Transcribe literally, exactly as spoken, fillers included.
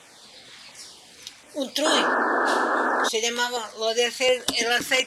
un trull. Se llamaba lo de hacer el aceite.